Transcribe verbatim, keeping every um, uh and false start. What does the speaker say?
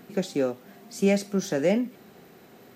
si és procedent,